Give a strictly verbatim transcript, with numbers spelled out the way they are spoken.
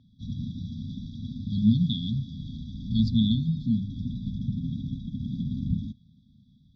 On Monday, as we usually do.